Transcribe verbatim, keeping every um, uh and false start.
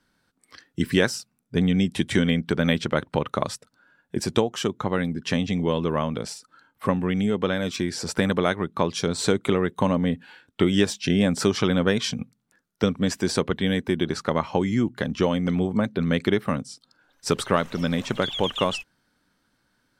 If yes, then you need to tune in to the NatureBacked podcast. It's a talk show covering the changing world around us, from renewable energy, sustainable agriculture, circular economy, to E S G and social innovation. Don't miss this opportunity to discover how you can join the movement and make a difference. Subscribe to the NatureBacked podcast